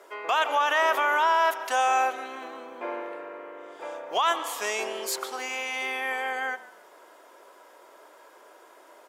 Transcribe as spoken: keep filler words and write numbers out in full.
But whatever I've done, one thing's clear.